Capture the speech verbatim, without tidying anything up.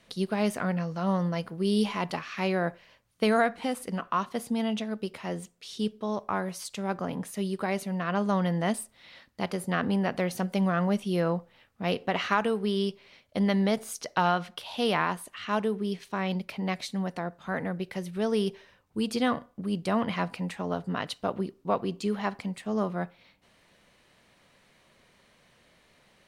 you guys aren't alone. Like, we had to hire therapists and an office manager because people are struggling. So you guys are not alone in this. That does not mean that there's something wrong with you, right? But how do we, in the midst of chaos, how do we find connection with our partner? Because really, we didn't, we don't have control of much, but we, what we do have control over